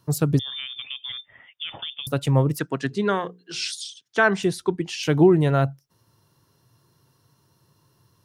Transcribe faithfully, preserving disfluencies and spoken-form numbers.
sobie w postaci Mauricio Pochettino. Chciałem się skupić szczególnie na